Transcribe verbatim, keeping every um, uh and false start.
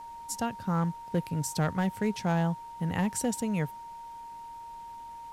dot com, clicking Start My Free Trial, and accessing your